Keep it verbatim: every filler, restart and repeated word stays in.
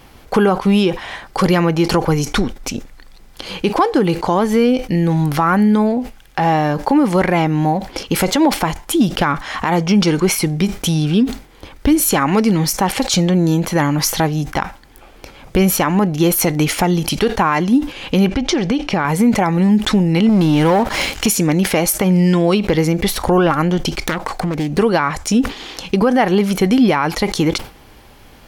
quello a cui corriamo dietro quasi tutti. E quando le cose non vanno eh, come vorremmo e facciamo fatica a raggiungere questi obiettivi, pensiamo di non star facendo niente della nostra vita. Pensiamo di essere dei falliti totali e nel peggiore dei casi entriamo in un tunnel nero che si manifesta in noi, per esempio scrollando TikTok come dei drogati e guardare le vite degli altri e chiederci